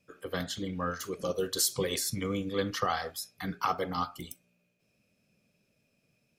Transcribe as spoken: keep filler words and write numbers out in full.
eventually merged with other displaced New England tribes and Abenaki.